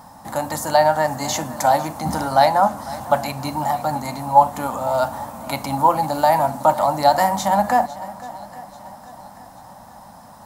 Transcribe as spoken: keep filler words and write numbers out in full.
contest the line out and they should drive it into the line out, but it didn't happen. They didn't want to uh, get involved in the line out. But on the other hand, Shanaka,